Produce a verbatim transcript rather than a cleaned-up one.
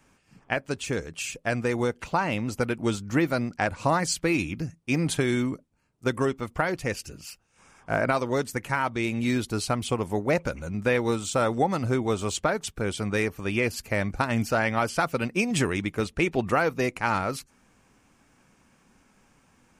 at the church, and there were claims that it was driven at high speed into the group of protesters. Uh, in other words, the car being used as some sort of a weapon. And there was a woman who was a spokesperson there for the Yes campaign saying, I suffered an injury because people drove their cars